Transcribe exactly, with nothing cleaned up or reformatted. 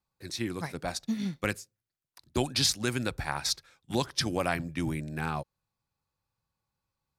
continue to look right. at the best. Mm-hmm. But it's, don't just live in the past. Look to what I'm doing now.